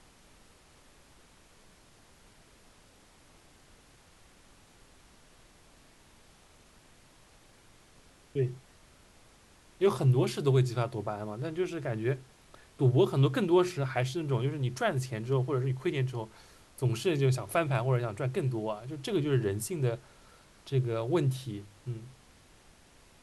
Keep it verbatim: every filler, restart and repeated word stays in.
对，有很多事都会激发多巴胺嘛，但就是感觉赌博很多更多时还是那种，就是你赚了钱之后，或者是你亏钱之后，总是就想翻盘或者想赚更多啊，就这个就是人性的这个问题，嗯。